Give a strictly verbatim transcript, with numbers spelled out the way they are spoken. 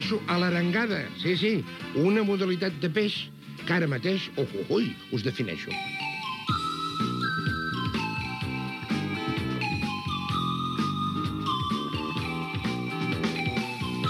A l'arengada, sí, sí, una modalitat de peix que ara mateix, oh, oh, ui, us defineixo.